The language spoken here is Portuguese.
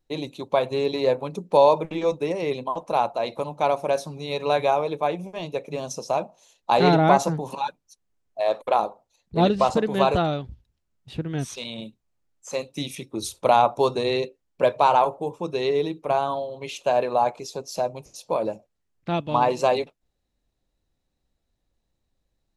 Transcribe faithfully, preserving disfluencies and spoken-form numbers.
Ele, que o pai dele é muito pobre e odeia ele, maltrata. Aí quando o cara oferece um dinheiro legal, ele vai e vende a criança, sabe? Aí ele passa Caraca, por vários, é bravo. Ele vários passa por vários, experimental, experimentos. sim, científicos para poder preparar o corpo dele para um mistério lá que isso é muito spoiler. Tá bom. Mas aí